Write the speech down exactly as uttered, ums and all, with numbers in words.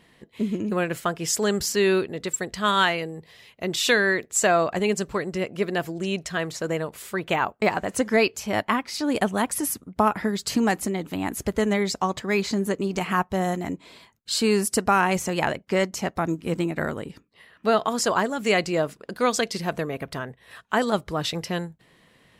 Mm-hmm. He wanted a funky slim suit and a different tie and, and shirt. So I think it's important to give enough lead time so they don't freak out. Yeah, that's a great tip. Actually, Alexis bought hers two months in advance, but then there's alterations that need to happen and shoes to buy. So yeah, a good tip on getting it early. Well, also, I love the idea of girls like to have their makeup done. I love Blushington.